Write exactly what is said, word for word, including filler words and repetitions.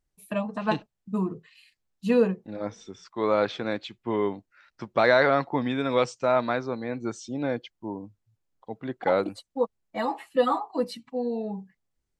O frango tava duro. Juro. Nossa, esculacho, né? Tipo, tu pagar uma comida, o negócio tá mais ou menos assim, né? Tipo, É, complicado. tipo, é um frango, tipo.